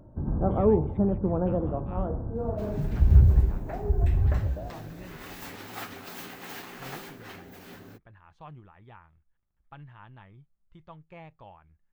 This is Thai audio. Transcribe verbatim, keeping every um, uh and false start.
Oh, turn this to one. I gotta go. All right.ปัญหาซ่อนอยู่หลายอย่างปัญหาไหนที่ต้องแก้ก่อน